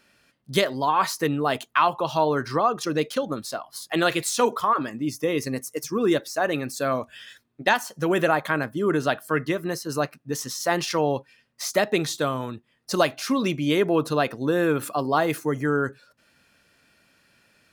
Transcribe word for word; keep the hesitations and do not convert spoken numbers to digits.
get lost in like alcohol or drugs, or they kill themselves. And like, it's so common these days, and it's, it's really upsetting. And so that's the way that I kind of view it, is like forgiveness is like this essential stepping stone to like truly be able to like live a life where you're